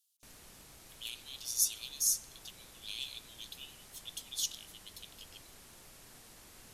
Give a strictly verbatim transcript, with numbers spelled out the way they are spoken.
Januar dieses Jahres hat die Mongolei einen Moratorium für die Todesstrafe bekannt gegeben.